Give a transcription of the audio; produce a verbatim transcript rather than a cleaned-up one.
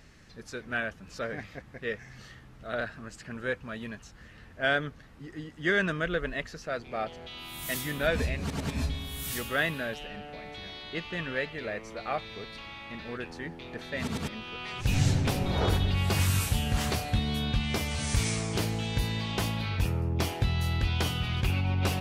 It's a marathon, sorry. Yeah, uh, I must convert my units. Um, you, you're in the middle of an exercise bout and you know the end point. Your brain knows the end point. It then regulates the output in order to defend the input.